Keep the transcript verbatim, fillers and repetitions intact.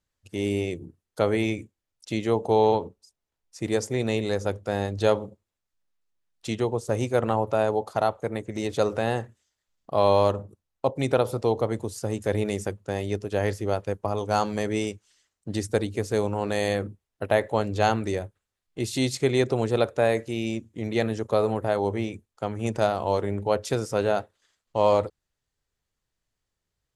कि कभी चीज़ों को सीरियसली नहीं ले सकते हैं। जब चीज़ों को सही करना होता है वो खराब करने के लिए चलते हैं, और अपनी तरफ से तो कभी कुछ सही कर ही नहीं सकते हैं। ये तो जाहिर सी बात है। पहलगाम में भी जिस तरीके से उन्होंने अटैक को अंजाम दिया, इस चीज़ के लिए तो मुझे लगता है कि इंडिया ने जो कदम उठाया वो भी कम ही था, और इनको अच्छे से सजा और